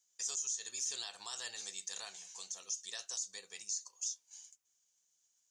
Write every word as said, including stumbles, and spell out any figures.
Empezó su servicio en la Armada en el Mediterráneo contra los piratas berberiscos.